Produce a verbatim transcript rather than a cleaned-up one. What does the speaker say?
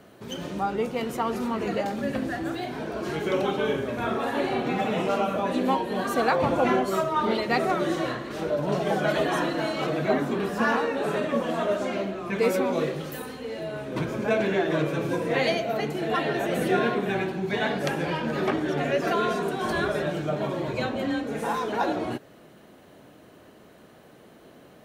Bon, Luc, elle sérieusement les gars. C'est là qu'on commence. On est d'accord. Descends. Allez, faites une proposition. Regarde bien un peu.